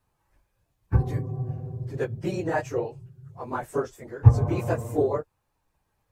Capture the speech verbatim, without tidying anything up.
to, to the B natural on my first finger. So B flat four.